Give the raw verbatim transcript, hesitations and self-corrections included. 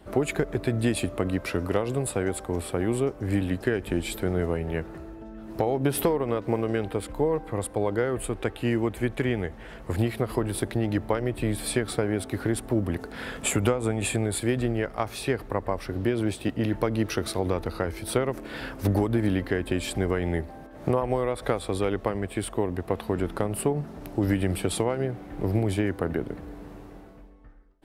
Почка – это десять погибших граждан Советского Союза в Великой Отечественной войне. По обе стороны от монумента «Скорбь» располагаются такие вот витрины. В них находятся книги памяти из всех советских республик. Сюда занесены сведения о всех пропавших без вести или погибших солдатах и офицеров в годы Великой Отечественной войны. Ну а мой рассказ о зале памяти и скорби подходит к концу. Увидимся с вами в Музее Победы.